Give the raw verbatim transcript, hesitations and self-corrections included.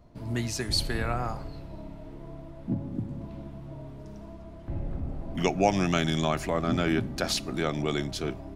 Mesosphere are. You've got one remaining lifeline. I know you're desperately unwilling to